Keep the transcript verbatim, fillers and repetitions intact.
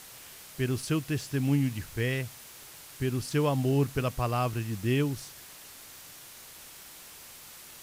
pelo seu testemunho de fé, pelo seu amor pela palavra de Deus.